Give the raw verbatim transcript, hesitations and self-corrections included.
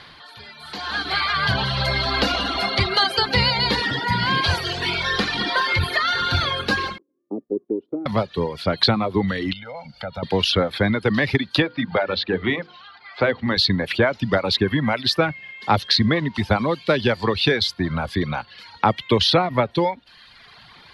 Από το Σάββατο θα ξαναδούμε ήλιο, κατά πώς φαίνεται, μέχρι και την Παρασκευή θα έχουμε συννεφιά. Την Παρασκευή μάλιστα αυξημένη πιθανότητα για βροχές στην Αθήνα. Από το Σάββατο